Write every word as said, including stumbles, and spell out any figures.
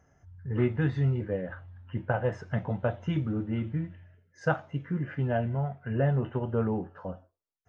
Les deux univers, qui paraissent incompatibles au début, s'articulent finalement l'un autour de l'autre.